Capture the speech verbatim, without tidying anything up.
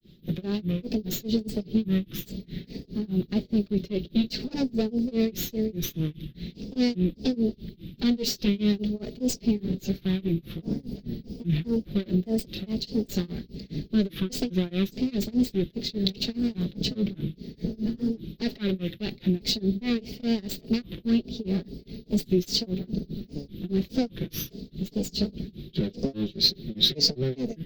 about the decisions that he makes. Um, I think we take each one of them very seriously and, and understand what these parents are fighting for, and how important those attachments are. One of the first things I ask parents, let me see a picture of your child or children. Um, I've got to make that connection very fast. My point here is these children. My focus is these children.